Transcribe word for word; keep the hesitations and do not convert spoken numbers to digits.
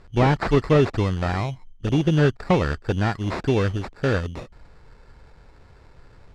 Blacks were close to him now, but even their color could not restore his courage.